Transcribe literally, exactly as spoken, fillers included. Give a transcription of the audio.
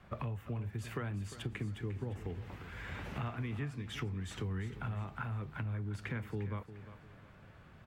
of one of his friends took him to a brothel. Uh, I mean, it is an extraordinary story, uh, uh, and I was careful about